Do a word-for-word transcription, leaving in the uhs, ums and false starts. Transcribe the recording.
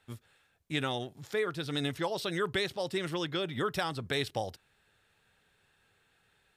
you know, favoritism. And if you're all of a sudden your baseball team is really good, your town's a baseball team.